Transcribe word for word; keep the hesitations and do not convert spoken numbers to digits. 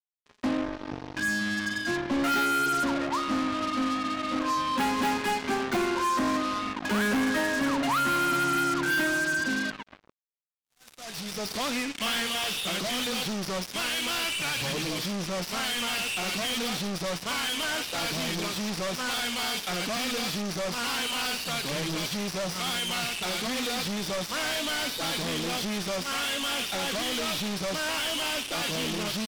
Jesus, call him my master, call him Jesus, my master, call him Jesus, my master, call him Jesus, my master, call him Jesus, my master, call him Jesus, my master, call him Jesus, my master, call him Jesus, my master, call him Jesus, my master, call him Jesus, my master, call him Jesus.